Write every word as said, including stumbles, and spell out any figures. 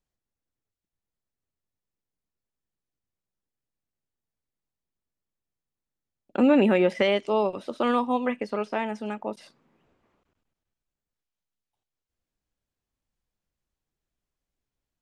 Hombre, mijo, yo sé de todo. Esos son los hombres que solo saben hacer una cosa.